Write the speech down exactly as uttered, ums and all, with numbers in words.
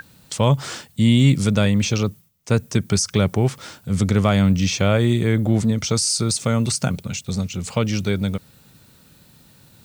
I wydaje mi się, że te typy sklepów wygrywają dzisiaj głównie przez swoją dostępność. To znaczy wchodzisz do jednego